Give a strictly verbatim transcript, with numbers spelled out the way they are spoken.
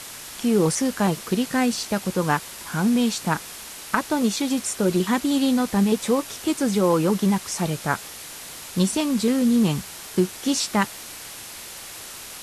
きゅうを数回繰り返したことが判明した。後に手術とリハビリのため長期欠場を余儀なくされた。にせんじゅうにねん、復帰した。